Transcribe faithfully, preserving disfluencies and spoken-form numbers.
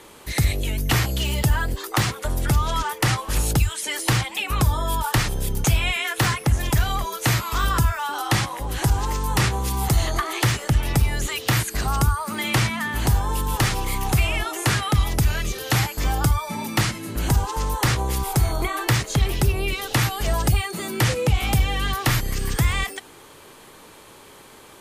You can't get up on the floor, no excuses anymore. Dance like there's no tomorrow. I hear the music is calling. Feels so good to let go. Now that you're here, throw your hands in the air. Let the